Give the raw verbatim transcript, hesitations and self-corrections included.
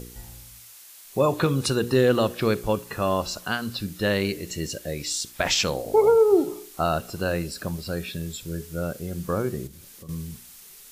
Welcome to the Dear Lovejoy podcast, and today it is a special. Uh, today's conversation is with uh, Ian Brodie from